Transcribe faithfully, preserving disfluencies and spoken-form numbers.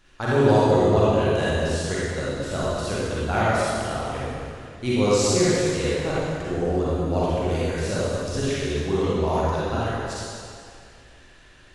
I no longer wondered that Miss Strickland felt a certain embarrassment about him. He was scarcely a help to a woman who wanted to make herself a position in world art and letters.